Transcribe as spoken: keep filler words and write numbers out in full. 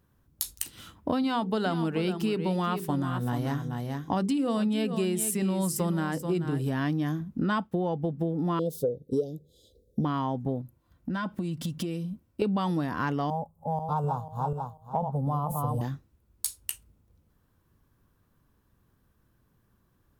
Onye ọbụla nwere ike ịbụ nwa afọ n'ala ya. Ọ dịghị onye ga-esi n'ụzọ na-edoghị anya napụ ọbụbụ nwa afọ ya ma ọ bụ napụ ikike ịgbanwe ala ọ bụ nwa afọ ya.